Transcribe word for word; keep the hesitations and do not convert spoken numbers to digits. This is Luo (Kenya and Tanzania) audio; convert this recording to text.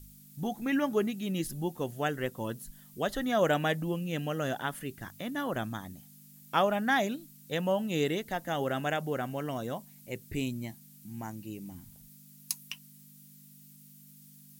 Buk miluongo ni Guinness Book of World Records wacho ni aora maduong'ie moloyo Afrika en aora mane? Aora Nile ema ong'ere kaka aora marabora moloyo e piny mangima.